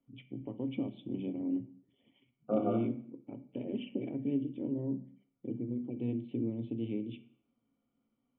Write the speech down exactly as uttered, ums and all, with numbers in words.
Tipo, o pacote ósseo no geral, né? E Aham. até, acredite ou não, eu tive uma cadeira de segurança de redes